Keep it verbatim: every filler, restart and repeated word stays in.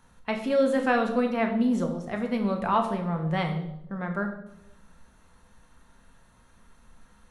I feel as if I was going to have measles. Everything looked awfully rum then, remember?